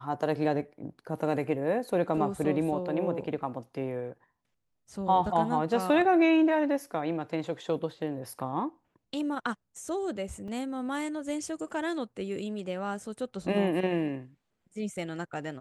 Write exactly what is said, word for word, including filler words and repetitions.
働きがで方ができる。それかまあそうそうフルリモートにもできるそかもっていう。う。はそう。だからなあはあはあ。じゃあそれんか、が原因であれですか、今転職しようとしてるんですか？今、あ、そうですね。まあ、前の前職からのっていう意味では、そう、ちょっとその、うんうん。人生の中での